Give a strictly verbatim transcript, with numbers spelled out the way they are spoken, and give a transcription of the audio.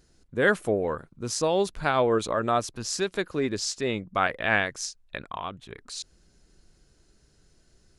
Therefore, the soul's powers are not specifically distinct by acts and objects.